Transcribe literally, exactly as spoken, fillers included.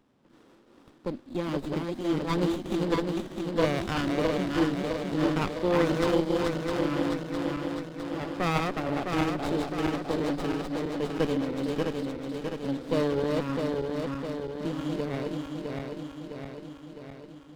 But yeah, you like as long as you keep the um the about four inches across, about inches put into they put in there and fold it, fold it, fold it,